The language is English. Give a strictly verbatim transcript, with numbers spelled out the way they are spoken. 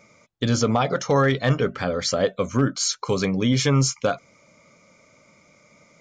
It is a migratory endoparasite of roots, causing lesions that